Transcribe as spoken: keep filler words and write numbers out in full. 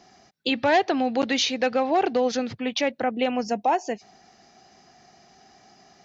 И поэтому будущий договор должен включать проблему запасов